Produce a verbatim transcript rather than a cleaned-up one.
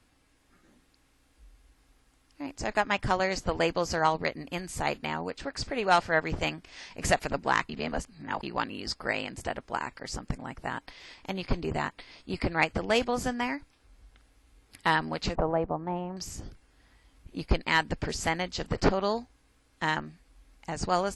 All right, so I've got my colors. The labels are all written inside now, which works pretty well for everything except for the black. You must know you want to use gray instead of black or something like that, and you can do that. You can write the labels in there, um, which are the label names. You can add the percentage of the total um, as well as